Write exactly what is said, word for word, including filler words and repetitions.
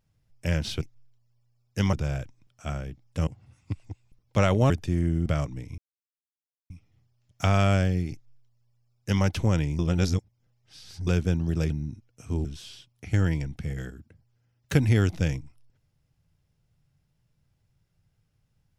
And so, in my that, I don't. But I wanted to about me. I, in my twenties, live in relation who's hearing impaired. Couldn't hear a thing.